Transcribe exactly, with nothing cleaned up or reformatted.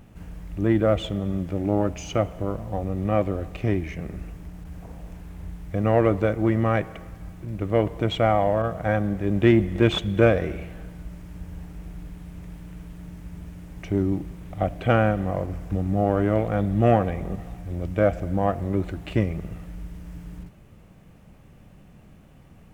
lead us in the Lord's Supper on another occasion, in order that we might devote this hour and indeed this day to a time of memorial and mourning in the death of Martin Luther King.